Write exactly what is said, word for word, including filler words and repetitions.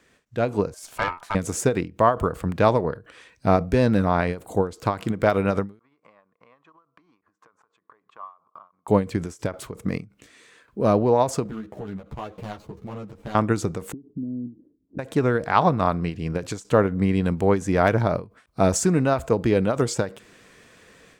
Douglas from Kansas City, Barbara from Delaware, uh, Ben and I, of course, talking about another movie, and Angela B, who's done such a great job um, going through the steps with me. Uh, we'll also be recording a podcast with one of the founders of the secular Al-Anon meeting that just started meeting in Boise, Idaho. Uh, soon enough, there'll be another secular